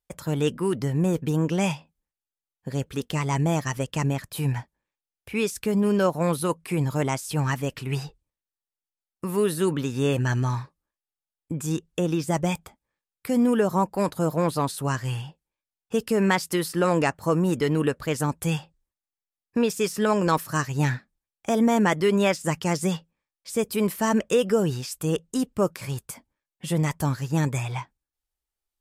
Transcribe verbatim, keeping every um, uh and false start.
Peut-être les goûts de May Bingley, répliqua la mère avec amertume, puisque nous n'aurons aucune relation avec lui. Vous oubliez, maman, dit Élisabeth, que nous le rencontrerons en soirée, et que Mastus Long a promis de nous le présenter. Missus Long n'en fera rien. Elle-même a deux nièces à caser. C'est une femme égoïste et hypocrite. Je n'attends rien d'elle.